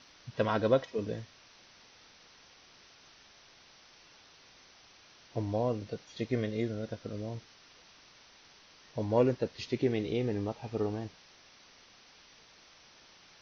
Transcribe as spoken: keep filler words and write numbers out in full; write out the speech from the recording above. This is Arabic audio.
انت ما عجبكش ولا ايه؟ امال انت بتشتكي من ايه من المتحف الروماني؟ امال انت بتشتكي من ايه من المتحف الروماني؟